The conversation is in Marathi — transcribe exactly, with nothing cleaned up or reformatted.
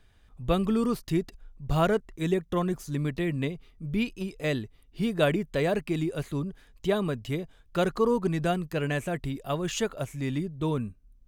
बंगलुरू स्थित भारत इलेक्ट्रॉनिक्स लिमिटेडने बीईएल ही गाडी तयार केली असून त्यामध्ये कर्करोग निदान करण्यासाठी आवश्यक असलेली दोन.